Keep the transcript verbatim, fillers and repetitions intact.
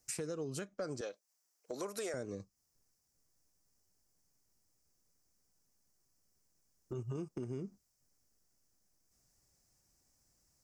bir şeyler olacak bence. Olurdu yani. Hı hı hı. Hı.